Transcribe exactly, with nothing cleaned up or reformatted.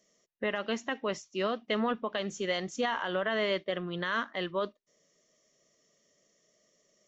Però aquesta qüestió té molt poca incidència a l'hora de determinar el vot.